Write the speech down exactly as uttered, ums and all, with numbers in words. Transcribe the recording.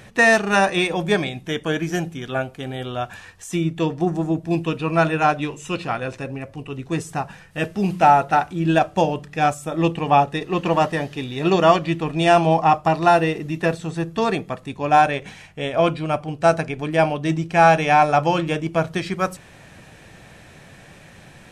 e ovviamente poi risentirla anche nel sito w w w punto giornale radio sociale. Al termine appunto di questa eh, puntata il podcast lo trovate, lo trovate anche lì. Allora oggi torniamo a parlare di terzo settore, in particolare eh, oggi una puntata che vogliamo dedicare alla voglia di partecipazione